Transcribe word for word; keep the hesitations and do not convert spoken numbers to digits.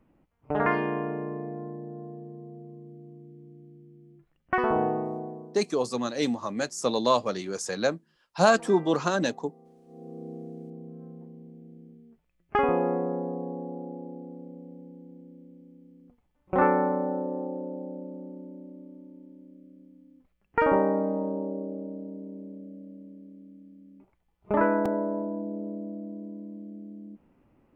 De ki o zaman ey Muhammed sallallahu aleyhi ve sellem, hatu burhanekum.